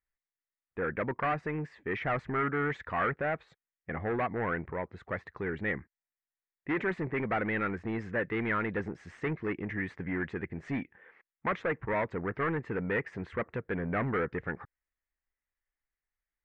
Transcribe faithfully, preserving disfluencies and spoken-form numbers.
There are double crossings, fish house murders, car thefts, and a whole lot more in Peralta's quest to clear his name. The interesting thing about A Man on His Knees is that Damiani doesn't succinctly introduce the viewer to the conceit. Much like Peralta, we're thrown into the mix and swept up in a number of different